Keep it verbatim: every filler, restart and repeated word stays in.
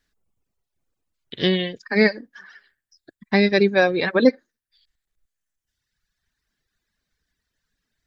امم حاجة حاجة غريبة أوي، أنا بقولك.